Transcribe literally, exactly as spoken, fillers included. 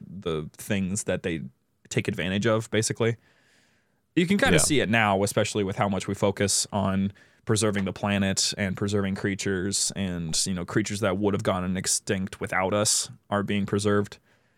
the things that they take advantage of, basically. You can kind of yeah. see it now, especially with how much we focus on preserving the planet and preserving creatures, and, you know, creatures that would have gone extinct without us are being preserved.